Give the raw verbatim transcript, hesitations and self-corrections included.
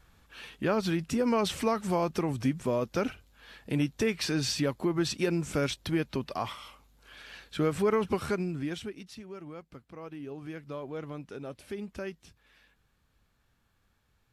Ja, so die tema is vlakwater of diepwater, en die teks is Jakobus een vers twee tot agt. So voor ons begin, weer so ietsie oor hoop, ek praat die heel week daaroor, want in adventtyd